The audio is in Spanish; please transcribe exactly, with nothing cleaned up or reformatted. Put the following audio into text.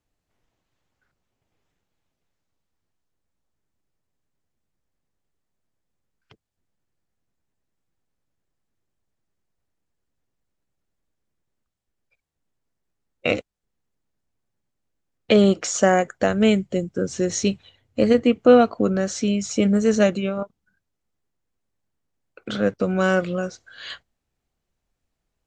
Eh, exactamente, entonces sí, ese tipo de vacunas sí, sí es necesario retomarlas.